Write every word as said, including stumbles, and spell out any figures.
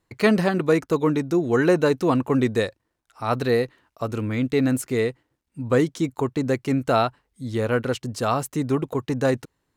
Second hand bike ತಗೊಂಡಿದ್ದು ಒಳ್ಳೇದಾಯ್ತು ಅನ್ಕೊಂಡಿದ್ದೆ, ಆದ್ರೆ ಅದ್ರ್ ಮೇಂಟೆನನ್ಸ್ಗೆ ಬೈಕಿಗ್ ಕೊಟ್ಟಿದ್ದಕ್ಕಿಂತ ಎರಡ್ರಷ್ಟ್ ಜಾಸ್ತಿ ದುಡ್ಡ್ ಕೊಟ್ಟಿದ್ದಾಯ್ತು.